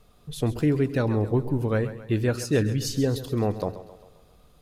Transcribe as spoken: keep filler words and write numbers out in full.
sont prioritairement recouvrés et versés à l'huissier instrumentant.